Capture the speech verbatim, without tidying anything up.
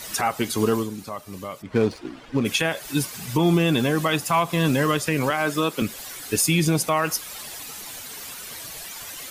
topics or whatever we're going to be talking about, because when the chat is booming and everybody's talking and everybody's saying rise up and the season starts,